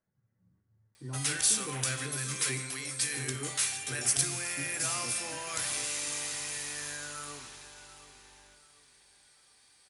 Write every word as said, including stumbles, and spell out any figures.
There's so every little thing we do, let's do it all for